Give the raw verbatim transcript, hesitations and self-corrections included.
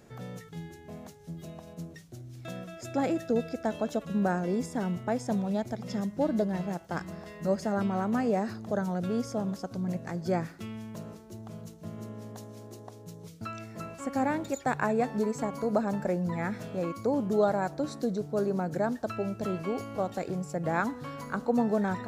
Setelah itu kita kocok kembali sampai semuanya tercampur dengan rata. Gak usah lama-lama ya, kurang lebih selama satu menit aja. Sekarang kita ayak jadi satu bahan keringnya, yaitu dua ratus tujuh puluh lima gram tepung terigu protein sedang. Aku menggunakan